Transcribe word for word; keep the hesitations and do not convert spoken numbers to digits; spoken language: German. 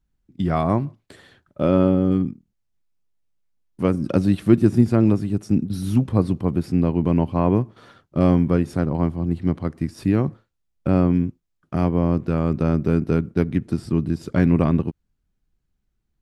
Ja. Äh, was, also ich würde jetzt nicht sagen, dass ich jetzt ein super, super Wissen darüber noch habe, ähm, weil ich es halt auch einfach nicht mehr praktiziere. Ähm, aber da, da, da, da, da gibt es so das ein oder andere